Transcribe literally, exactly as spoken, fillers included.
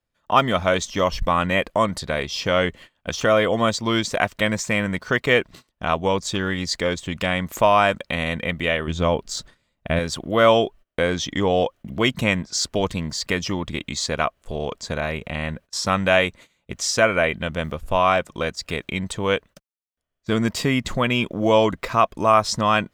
I'm your host, Josh Barnett. On today's show, Australia almost lose to Afghanistan in the cricket. Uh, World Series goes to Game five and N B A results, as well as your weekend sporting schedule to get you set up for today and Sunday. It's Saturday, November fifth. Let's get into it. So in the T twenty World Cup last night,